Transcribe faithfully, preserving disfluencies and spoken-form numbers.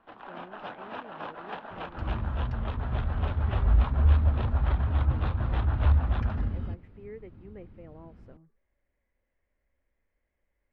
as I fear that you may fail also.